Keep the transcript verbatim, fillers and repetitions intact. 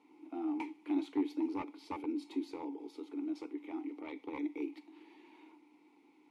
um, kind of screws things up, because seven's two syllables, so it's going to mess up your count. You'll probably play an eight.